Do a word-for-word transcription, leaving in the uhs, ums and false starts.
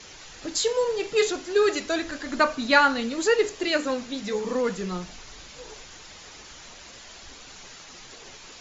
Почему мне пишут люди только когда пьяные? Неужели в трезвом виде, уродина?